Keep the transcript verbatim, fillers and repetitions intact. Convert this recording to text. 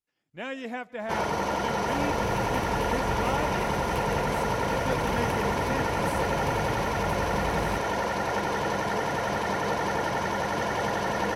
Now you have to have a new